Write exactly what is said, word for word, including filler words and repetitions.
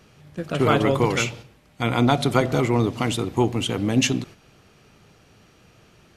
That's to right, have recourse. And, and that's, in fact, that was one of the points that the Pope himself mentioned.